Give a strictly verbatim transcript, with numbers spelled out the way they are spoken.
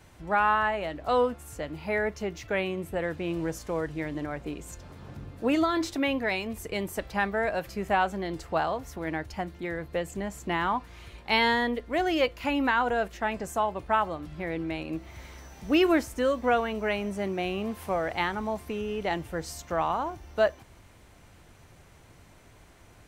rye and oats and heritage grains that are being restored here in the Northeast. We launched Maine Grains in September of two thousand twelve, so we're in our tenth year of business now. And really it came out of trying to solve a problem here in Maine. We were still growing grains in Maine for animal feed and for straw, but